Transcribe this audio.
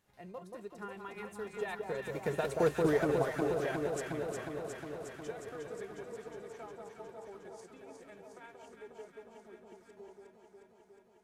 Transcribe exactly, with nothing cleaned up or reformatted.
And most of the time, my answer is Jack Fritz, because that's worth three out of four jackets.